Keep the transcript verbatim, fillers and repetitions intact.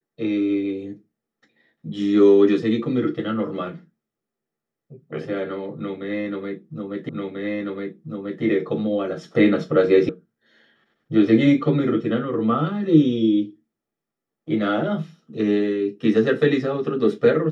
Eh, yo, yo seguí con mi rutina normal. O Ok. sea, no, no me, no me, no me, no me, no me, no me tiré como a las penas, por así decirlo. Yo seguí con mi rutina normal y, y nada, eh, quise hacer feliz a otros dos perros.